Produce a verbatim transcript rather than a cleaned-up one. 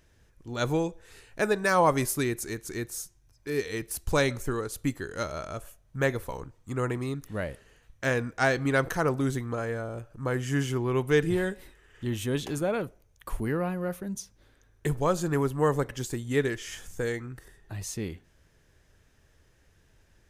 level. And then now obviously it's it's it's it's playing through a speaker, uh, a megaphone. You know what I mean? Right. And I mean, I'm kind of losing my uh, my zhuzh a little bit here. Your zhuzh? Is that a Queer Eye reference? It wasn't. It was more of like just a Yiddish thing. I see.